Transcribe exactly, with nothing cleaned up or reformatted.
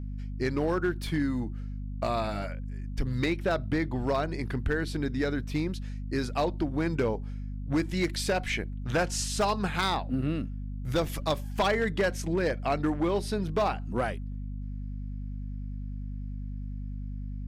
in order to uh, to make that big run in comparison to the other teams is out the window, with the exception that somehow mm-hmm. the a fire gets lit under Wilson's butt. Right.